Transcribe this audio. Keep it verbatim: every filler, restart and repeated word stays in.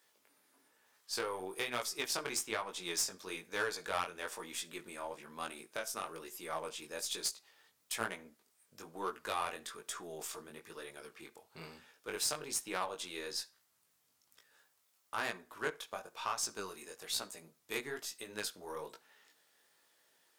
So, you know, if, if somebody's theology is simply, there is a God and therefore you should give me all of your money, that's not really theology. That's just turning the word God into a tool for manipulating other people. Mm. But if somebody's theology is, I am gripped by the possibility that there's something bigger t- in this world